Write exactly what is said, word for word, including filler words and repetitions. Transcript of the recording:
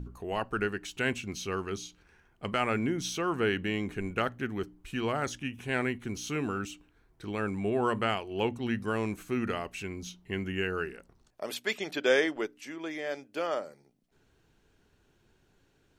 Cooperative Extension Service about a new survey being conducted with Pulaski County consumers to learn more about locally grown food options in the area. I'm speaking today with Julianne Dunn.